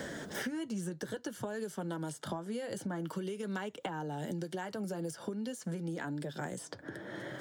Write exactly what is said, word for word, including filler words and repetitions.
Für diese dritte Folge von Namastrovje ist mein Kollege Mike Erler in Begleitung seines Hundes Winnie angereist.